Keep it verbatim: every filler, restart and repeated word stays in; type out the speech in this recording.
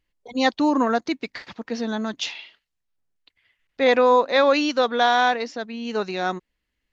Tenía turno, la típica, porque es en la noche. Pero he oído hablar, he sabido, digamos,